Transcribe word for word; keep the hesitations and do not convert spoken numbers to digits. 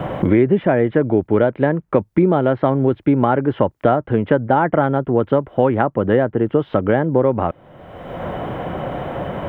वेधशाळेच्या गोपुरांतल्यान कप्पी माला सावन वचपी मार्ग सोंपता थंयच्या दाट रानांत वचप हो ह्या पदयात्रेचो सगळ्यान बरो भाग.